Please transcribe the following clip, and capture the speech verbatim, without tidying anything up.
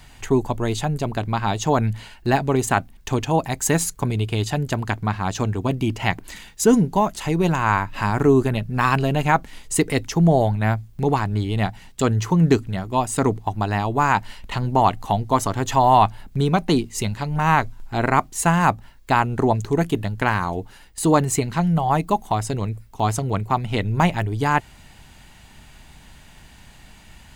True Corporation จำกัดมหาชนและบริษัท Total Access Communication จำกัดมหาชนหรือว่า ดี ที เอ ซี ซึ่งก็ใช้เวลาหารือกันเนี่ยนานเลยนะครับสิบเอ็ดชั่วโมงนะเมื่อวานนี้เนี่ยจนช่วงดึกเนี่ยก็สรุปออกมาแล้วว่าทางบอร์ดของกสทช.มีมติเสียงข้างมากรับทราบการรวมธุรกิจดังกล่าวส่วนเสียงข้างน้อยก็ขอสนวนขอสงวนความเห็นไม่อนุญาต